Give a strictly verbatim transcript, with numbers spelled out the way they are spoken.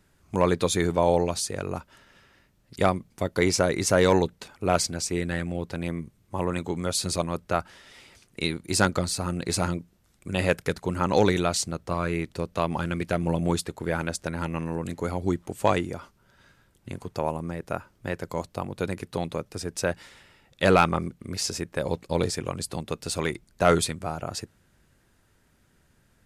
mulla oli tosi hyvä olla siellä. Ja vaikka isä, isä ei ollut läsnä siinä ja muuta, niin mä haluan niin kuin myös sen sanoa, että isän kanssahan, isähän ne hetket, kun hän oli läsnä tai tota, aina mitä mulla on muistikuvia hänestä, niin hän on ollut niin kuin ihan huippufaija niin kuin tavallaan meitä, meitä kohtaan. Mutta jotenkin tuntuu, että sit se elämä, missä sitten oli silloin, niin tuntuu, että se oli täysin väärää sitten.